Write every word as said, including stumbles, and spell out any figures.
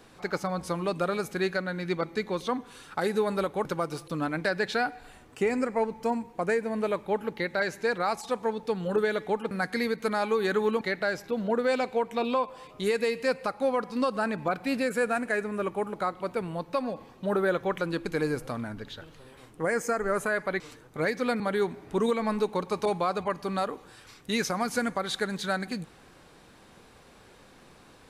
ఆర్థిక సంవత్సరంలో ధరల స్థిరీకరణ నిధి భర్తీ కోసం ఐదు వందల కోట్లు ప్రతిపాదిస్తున్నాను. అంటే అధ్యక్ష, కేంద్ర ప్రభుత్వం పదహైదు వందల కోట్లు కేటాయిస్తే రాష్ట్ర ప్రభుత్వం మూడు వేల కోట్లు నకిలీ విత్తనాలు ఎరువులు కేటాయిస్తూ మూడు వేల కోట్లలో ఏదైతే తక్కువ పడుతుందో దాన్ని భర్తీ చేసేదానికి ఐదు వందల కోట్లు కాకపోతే మొత్తము మూడు వేల కోట్లు అని చెప్పి తెలియజేస్తా ఉన్నాను అధ్యక్ష. వైఎస్ఆర్ వ్యవసాయ పరి రైతులను మరియు పురుగుల మందు కొరతతో బాధపడుతున్నారు. ఈ సమస్యను పరిష్కరించడానికి